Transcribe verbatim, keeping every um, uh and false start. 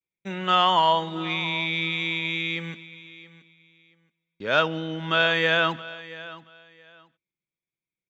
عظيم يوم يقوم